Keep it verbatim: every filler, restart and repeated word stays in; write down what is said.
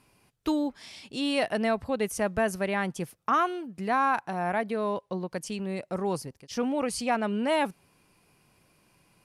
ту і не обходиться без варіантів Ан для радіолокаційної розвідки. Чому росіянам не